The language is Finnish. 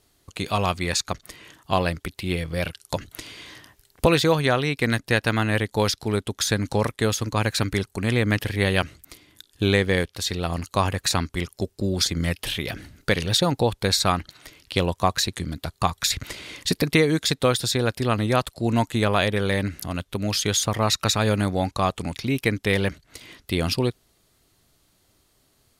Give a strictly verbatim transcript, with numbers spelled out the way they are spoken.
Alavieska, alempi tieverkko. Poliisi ohjaa liikennettä ja tämän erikoiskuljetuksen korkeus on kahdeksan pilkku neljä metriä ja leveyttä sillä on kahdeksan pilkku kuusi metriä. Perillä se on kohteessaan kello kaksikymmentäkaksi. Sitten tie yksitoista, siellä tilanne jatkuu Nokialla edelleen. Onnettomuus, jossa raskas ajoneuvo on kaatunut liikenteelle. Tie on suljettu